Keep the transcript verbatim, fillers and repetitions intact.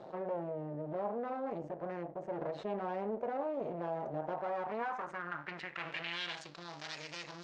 de, del horno y se pone después el relleno adentro y la, la tapa de arriba se hace unos pinches contenedores así como para que quede como